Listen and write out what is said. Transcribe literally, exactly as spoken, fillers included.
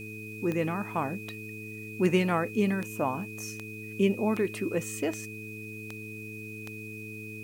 within our heart, within our inner thoughts, in order to assist